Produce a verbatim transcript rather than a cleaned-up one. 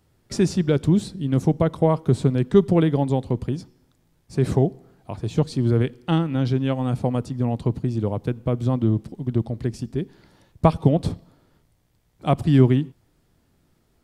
accessible à tous. Il ne faut pas croire que ce n'est que pour les grandes entreprises. C'est faux. Alors c'est sûr que si vous avez un ingénieur en informatique dans l'entreprise, il n'aura peut-être pas besoin de, de complexité. Par contre, a priori,